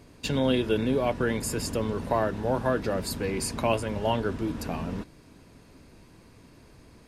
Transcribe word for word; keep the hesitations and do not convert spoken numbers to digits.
Additionally, the new operating system required more hard drive space, causing longer boot time.